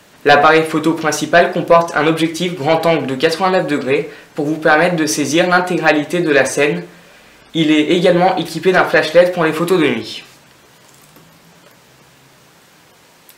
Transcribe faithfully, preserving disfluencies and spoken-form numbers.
L'appareil photo principal comporte un objectif grand angle de quatre-vingt-neuf degrés pour vous permettre de saisir l'intégralité de la scène. Il est également équipé d'un flash L E D pour les photos de nuit.